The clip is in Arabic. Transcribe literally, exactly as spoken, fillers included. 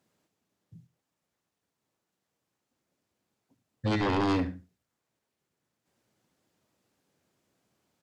هي ايه؟